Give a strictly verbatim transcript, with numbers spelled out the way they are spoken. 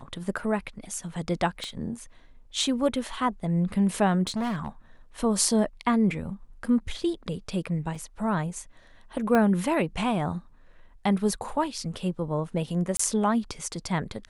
doubt of the correctness of her deductions, she would have had them confirmed now, for Sir Andrew, completely taken by surprise, had grown very pale, and was quite incapable of making the slightest attempt at